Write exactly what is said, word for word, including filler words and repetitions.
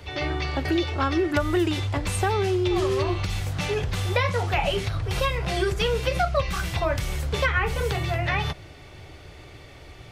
Tapi Mami belum beli. I'm sorry. Oh. That's okay. We can use invisible popcorn. We can ice them better, right?